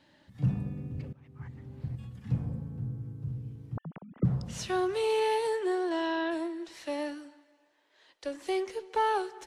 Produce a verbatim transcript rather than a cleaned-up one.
Goodbye, partner. Throw me in the landfill. Don't think about